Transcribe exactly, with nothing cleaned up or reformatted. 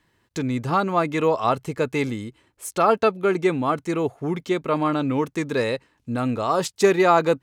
ಇಷ್ಟ್ ನಿಧಾನ್ವಾಗಿರೋ ಆರ್ಥಿಕತೆಲಿ ಸ್ಟಾರ್ಟಪ್ಗಳ್ಗೆ ಮಾಡ್ತಿರೋ ಹೂಡ್ಕೆ ಪ್ರಮಾಣ ನೋಡ್ತಿದ್ರೆ ನಂಗ್ ಆಶ್ಚರ್ಯ ಆಗತ್ತೆ.